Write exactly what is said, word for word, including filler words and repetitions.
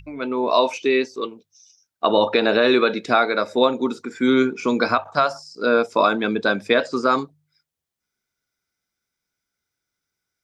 wenn du aufstehst und aber auch generell über die Tage davor ein gutes Gefühl schon gehabt hast, äh, vor allem ja mit deinem Pferd zusammen?